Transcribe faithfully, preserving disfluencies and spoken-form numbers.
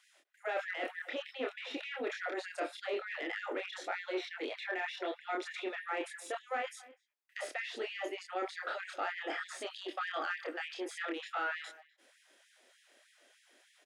Reverend Edward Pinckney of Michigan, which represents a flagrant and outrageous violation of the international norms of human rights and civil rights, especially as these norms are codified in the Helsinki Final Act of nineteen seventy-five.